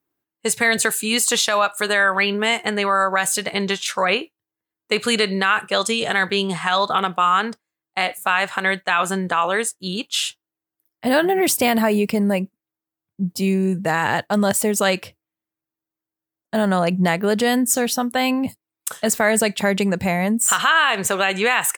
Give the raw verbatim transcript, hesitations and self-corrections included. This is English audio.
His parents refused to show up for their arraignment, and they were arrested in Detroit. They pleaded not guilty and are being held on a bond at five hundred thousand dollars each. I don't understand how you can, like, do that unless there's, like, I don't know, like negligence or something as far as, like, charging the parents. Haha, I'm so glad you asked.